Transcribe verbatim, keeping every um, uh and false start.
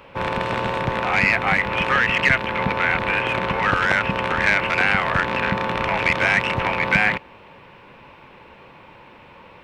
I, I was very skeptical about this. The porter asked for half an hour to call me back. He called me back.